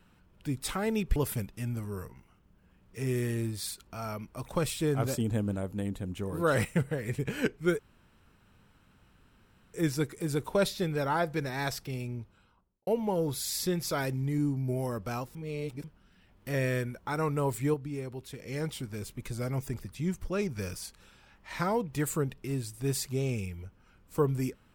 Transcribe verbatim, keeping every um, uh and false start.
the tiny elephant in the room is um, a question. I've that, seen him and I've named him George. Right, right. The, is a is a question that I've been asking almost since I knew more about me, and I don't know if you'll be able to answer this because I don't think that you've played this. How different is this game from the